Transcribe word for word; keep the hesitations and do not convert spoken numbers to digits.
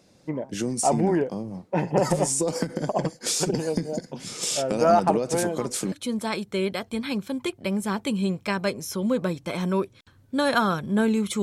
جون سينا ابويا اه بالظبط. انا دلوقتي فكرت في chuyên gia y tế đã tiến hành phân tích đánh giá tình hình ca bệnh số mười bảy tại Hà Nội, nơi ở, nơi lưu trú